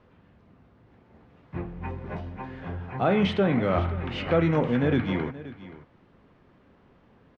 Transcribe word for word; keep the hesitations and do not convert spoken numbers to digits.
アインシュタインが光のエネルギーを